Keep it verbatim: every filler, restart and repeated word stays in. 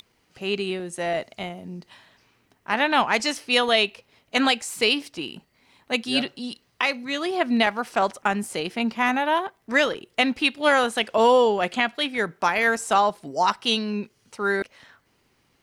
pay to use it. And I don't know. I just feel like, and like safety, like yeah. you, you, I really have never felt unsafe in Canada, really. And people are just like, oh, I can't believe you're by yourself walking through.